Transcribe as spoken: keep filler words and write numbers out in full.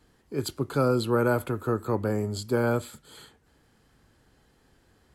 It's because right after Kurt Cobain's death,